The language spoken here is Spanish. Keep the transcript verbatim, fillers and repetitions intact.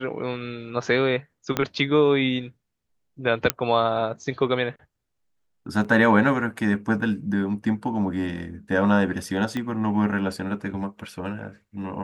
un, no sé, güey, súper chico y levantar como a cinco camiones. O sea, estaría bueno, pero es que después del- de un tiempo como que te da una depresión así por no poder relacionarte con más personas. No,